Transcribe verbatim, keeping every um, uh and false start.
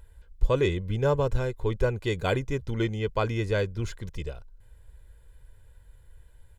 ফলে বিনা বাধায় খৈতানকে গাড়িতে তুলে নিয়ে পালিয়ে যায় দুষ্কৃতীরা